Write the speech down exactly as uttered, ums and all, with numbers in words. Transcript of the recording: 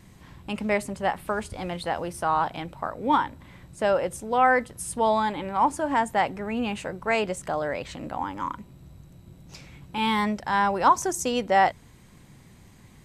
in comparison to that first image that we saw in part one. So it's large, it's swollen, and it also has that greenish or gray discoloration going on. And uh, we also see that